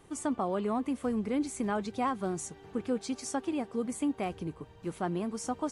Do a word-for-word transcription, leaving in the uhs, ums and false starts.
O Sampaoli ontem foi um grande sinal de que há avanço, porque o Tite só queria clube sem técnico, e o Flamengo só